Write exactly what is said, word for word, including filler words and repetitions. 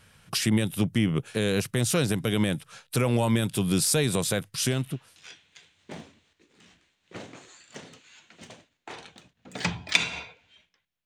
crescimento do P I B, as pensões em pagamento terão um aumento de seis ou sete por cento.